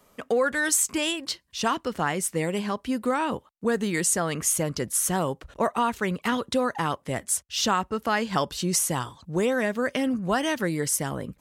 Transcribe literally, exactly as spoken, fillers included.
Orders stage? Shopify's there to help you grow. Whether you're selling scented soap or offering outdoor outfits, Shopify helps you sell. Wherever and whatever you're selling,